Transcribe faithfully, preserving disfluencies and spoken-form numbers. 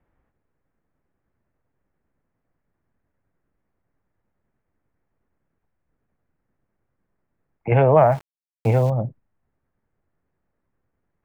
Nghỉ hưu hả? Nghỉ hưu hả?